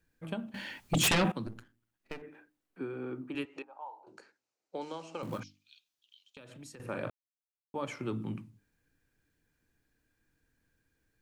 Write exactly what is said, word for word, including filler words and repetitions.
Hiç şey yapmadık. Hep e, biletleri aldık. Ondan sonra başvurduk. Gerçi bir sefer yaptık. Başvuruda bulunduk.